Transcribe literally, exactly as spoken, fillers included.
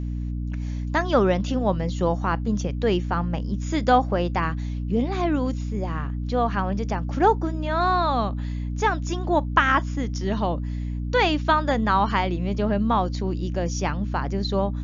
当有人听我们说话，并且对方每一次都回答原来如此啊，就韩文就讲그렇군요，这样经过八次之后，对方的脑海里面就会冒出一个想法，就是说